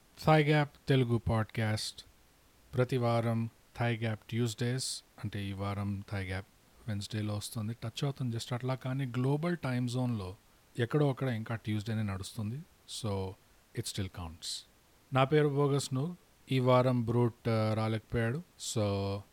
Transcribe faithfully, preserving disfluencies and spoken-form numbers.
Thigh Gap Telugu podcast ప్రతి వారం thigh gap Tuesdays అంటే ఈ వారం థై గ్యాప్ వెన్స్డేలో వస్తుంది. టచ్ అవుతుంది జస్ట్ అట్లా, కానీ గ్లోబల్ టైమ్ జోన్లో ఎక్కడో అక్కడ ఇంకా ట్యూస్డేనే నడుస్తుంది. So it still counts. నా పేరు బోగస్ నూగ్. ఈ వారం బ్రూట్ రాలేకపోయాడు, సో